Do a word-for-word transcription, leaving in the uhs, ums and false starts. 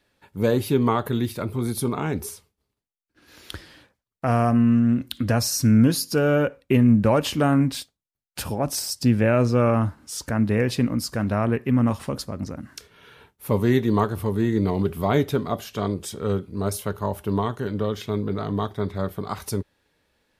Welche Marke liegt an Position eins? Ähm, das müsste in Deutschland trotz diverser Skandälchen und Skandale immer noch Volkswagen sein. V W, die Marke V W, genau, mit weitem Abstand äh, meistverkaufte Marke in Deutschland mit einem Marktanteil von achtzehn